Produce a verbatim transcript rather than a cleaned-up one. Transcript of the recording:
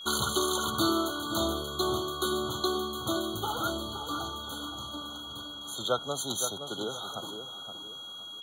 Sıcak nasıl hissettiriyor?